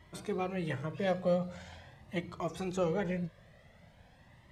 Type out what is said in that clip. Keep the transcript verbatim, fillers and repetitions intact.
उसके बाद में यहाँ पे आपको एक ऑप्शन शो होगा